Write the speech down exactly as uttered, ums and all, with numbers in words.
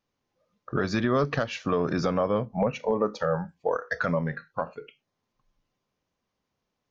Residual cash flow is another, much older term for economic profit.